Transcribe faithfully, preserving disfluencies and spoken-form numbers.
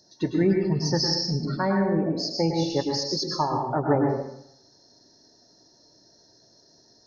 Debris consists entirely of spaceships is called a wraith.